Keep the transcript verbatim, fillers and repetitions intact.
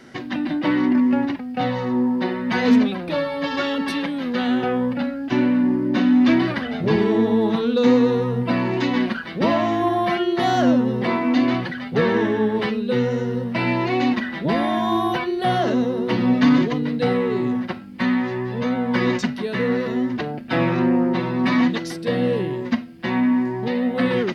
as we go round to round. Oh, love, oh, love, oh, love, oh, love. One day we're together, next day we're